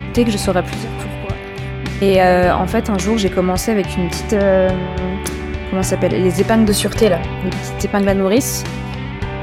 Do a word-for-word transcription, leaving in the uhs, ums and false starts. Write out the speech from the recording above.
que je saurais plus dire pourquoi. Et euh, en fait, un jour, j'ai commencé avec une petite... Euh, comment ça s'appelle ? Les épingles de sûreté, là. Les petites épingles à nourrice.